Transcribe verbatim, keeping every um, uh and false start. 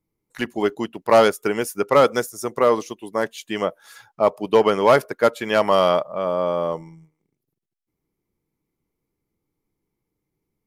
клипове, които правя, стремя се да правя. Днес не съм правил, защото знаех, че ще има а, подобен лайв, така че няма... А...